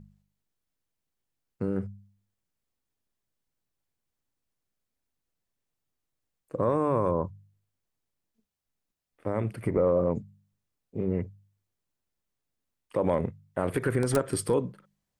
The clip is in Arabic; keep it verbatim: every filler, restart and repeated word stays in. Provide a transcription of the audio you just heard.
مم. اه، فهمتك يبقى. مم. طبعا على فكرة في ناس بقى بتصطاد